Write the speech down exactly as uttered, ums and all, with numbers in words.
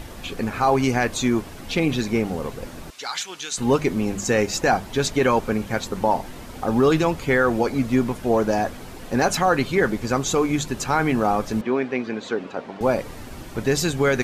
and how he had to change his game a little bit. Josh will just look at me and say, Steph, just get open and catch the ball. I really don't care what you do before that. And that's hard to hear because I'm so used to timing routes and doing things in a certain type of way. But this is where the